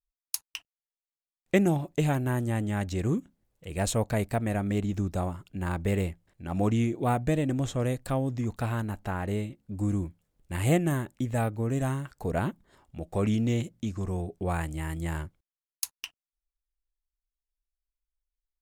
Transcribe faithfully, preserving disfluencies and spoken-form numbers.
Ĩno ĩhana nyanya njerũ, ĩgacoka ĩkamera mĩri thutha na mbere. Na mũri wa mbere nĩ mũcore kaũthiũ kahana tarĩ nguru. Na hena ithangũ rĩrakũra mũkori-inĩ igũrũ wa nyanya.